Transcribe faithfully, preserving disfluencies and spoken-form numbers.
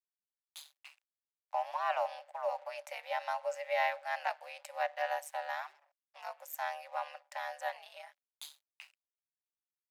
Omwalo omukulu okuyita ebyamaguzi bya Uganda guyitibwa Dar es Salaam nga gusangibwa mu Tanzania.